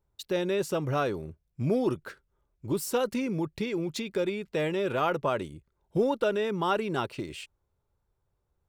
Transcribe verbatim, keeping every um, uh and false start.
તેને સંભળાયું, મૂર્ખ ! ગુસ્સાથી મુઠ્ઠી ઊંચી કરી તેણે રાડ પાડી, હું તને મારી નાખીશ.